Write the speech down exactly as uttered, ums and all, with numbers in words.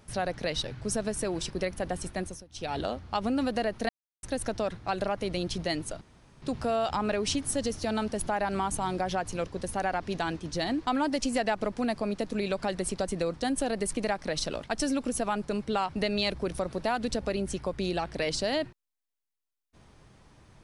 crește cu S V S U și cu Direcția de Asistență Socială, având în vedere trendul crescător al ratei de incidență. Că am reușit să gestionăm testarea în masă a angajaților cu testarea rapidă antigen, am luat decizia de a propune Comitetului Local de Situații de Urgență redeschiderea creșelor. Acest lucru se va întâmpla de miercuri, vor putea aduce părinții copiii la creșe.